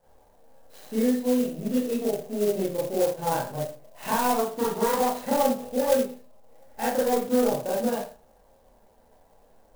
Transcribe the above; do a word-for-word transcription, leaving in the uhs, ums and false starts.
Seriously? You didn't even see it before time. Like, how is the robots come twice at the right time? Doesn't that